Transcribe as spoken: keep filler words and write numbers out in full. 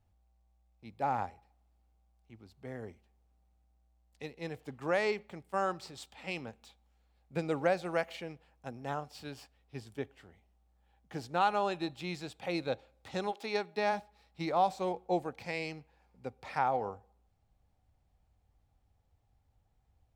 He died. He was buried. And, and if the grave confirms his payment, then the resurrection announces his victory. Because not only did Jesus pay the penalty of death, he also overcame the power